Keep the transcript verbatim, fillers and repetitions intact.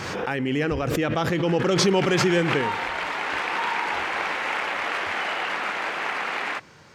a Emiliano García Paje como próximo presidente.